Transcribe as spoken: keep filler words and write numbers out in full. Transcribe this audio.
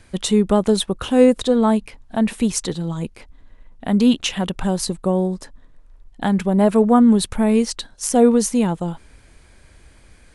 The two brothers were clothed alike and feasted alike, and each had a purse of gold, and whenever one was praised, so was the other.